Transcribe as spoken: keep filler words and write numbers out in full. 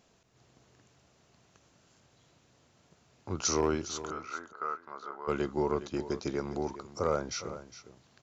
джой скажи как называли город екатеринбург раньше